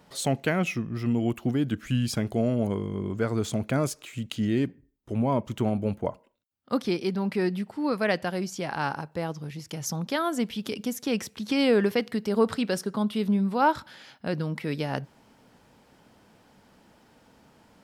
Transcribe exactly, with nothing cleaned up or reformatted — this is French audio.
cent quinze, je, je me retrouvais depuis cinq ans euh, vers le cent quinze, qui, qui est pour moi plutôt un bon poids. Ok, et donc euh, du coup, euh, voilà, tu as réussi à, à perdre jusqu'à cent quinze. Et puis, qu'est-ce qui a expliqué euh, le fait que tu aies repris ? Parce que quand tu es venu me voir, euh, donc il euh, y a